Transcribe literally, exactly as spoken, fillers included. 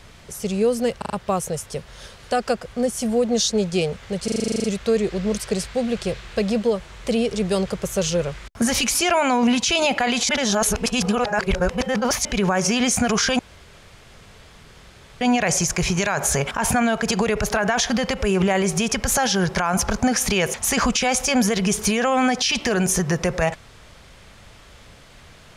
серьезной опасности, так как на сегодняшний день на территории Удмуртской республики погибло три ребенка-пассажира. Зафиксировано увеличение количества перевозились с нарушением Российской Федерации. Основной категорией пострадавших ДТП являлись дети-пассажиры транспортных средств. С их участием зарегистрировано четырнадцать ДТП.